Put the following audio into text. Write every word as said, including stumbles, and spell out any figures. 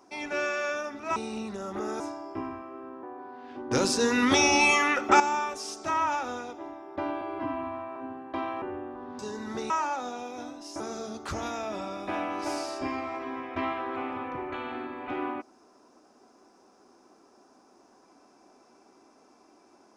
Doesn't mean I'll stop. Doesn't mean I'll cross.